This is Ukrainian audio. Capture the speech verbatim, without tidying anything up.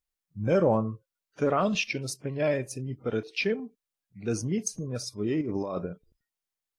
Нерон – тиран, що не спиняється ні перед чим для зміцнення своєї влади.